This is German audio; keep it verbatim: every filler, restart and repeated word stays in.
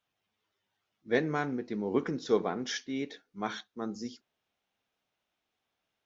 Wenn man mit dem Rücken zur Wand steht, macht man sich